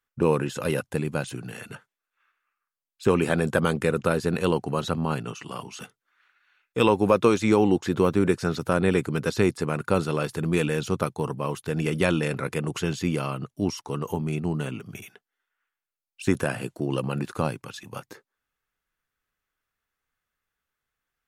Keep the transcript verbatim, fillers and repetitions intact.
Doris ajatteli väsyneenä. Se oli hänen tämänkertaisen elokuvansa mainoslause. Elokuva toisi jouluksi tuhatyhdeksänsataaneljäkymmentäseitsemän kansalaisten mieleen sotakorvausten ja jälleenrakennuksen sijaan uskon omiin unelmiin. Sitä he kuulemma nyt kaipasivat.